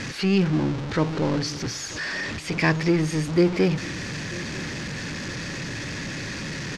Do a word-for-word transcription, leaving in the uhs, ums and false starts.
firmam propósitos, cicatrizes determinadas.